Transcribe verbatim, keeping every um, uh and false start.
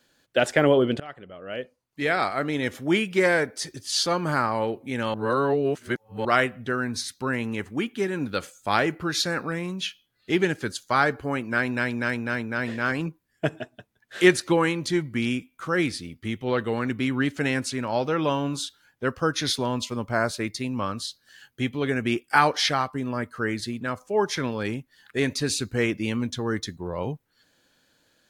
that's kind of what we've been talking about, right? Yeah. I mean, if we get somehow, you know, rural right during spring, if we get into the five percent range, even if it's five point nine nine nine nine nine nine, it's going to be crazy. People are going to be refinancing all their loans, their purchase loans from the past eighteen months. People are going to be out shopping like crazy. Now, fortunately, they anticipate the inventory to grow.